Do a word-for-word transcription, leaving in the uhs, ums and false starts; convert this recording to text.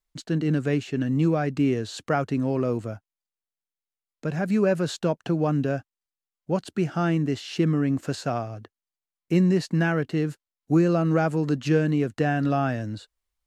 constant innovation and new ideas sprouting all over. But have you ever stopped to wonder, what's behind this shimmering facade? In this narrative, we'll unravel the journey of Dan Lyons,